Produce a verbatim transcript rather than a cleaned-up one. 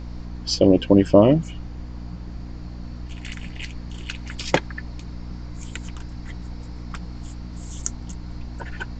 seven by twenty-five.